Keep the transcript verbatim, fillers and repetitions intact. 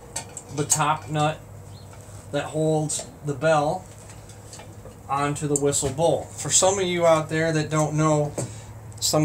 the top nut that holds the bell onto the whistle bowl. For some of you out there that don't know, some